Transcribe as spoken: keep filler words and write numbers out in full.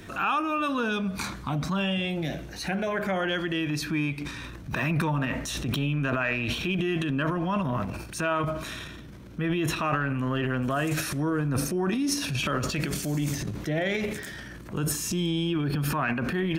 Out on a limb, I'm playing a ten dollar card every day this week. Bank on It, the game that I hated and never won on. So maybe it's hotter in the later in life. We're in the forties. Starters ticket forty today. Let's see what we can find. Up here, you